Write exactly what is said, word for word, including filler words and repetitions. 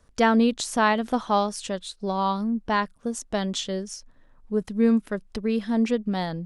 Down each side of the hall stretched long, backless benches with room for three hundred men.